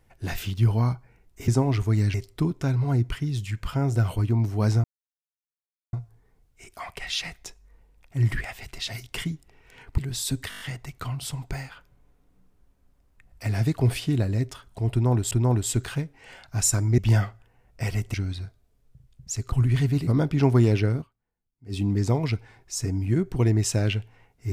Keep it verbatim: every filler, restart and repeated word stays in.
La fille du roi et les anges voyageaient totalement éprises du prince d'un royaume voisin. Et en cachette, elle lui avait déjà écrit le secret des camps de son père. Elle avait confié la lettre contenant le, tenant le secret à sa mère. Bien, elle était jeuse. C'est qu'on lui révélait comme un pigeon voyageur, mais une mésange, c'est mieux pour les messages.